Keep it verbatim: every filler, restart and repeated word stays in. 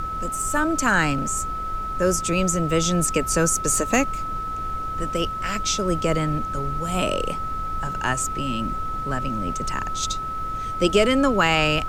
But sometimes those dreams and visions get so specific that they actually get in the way of us being lovingly detached. They get in the way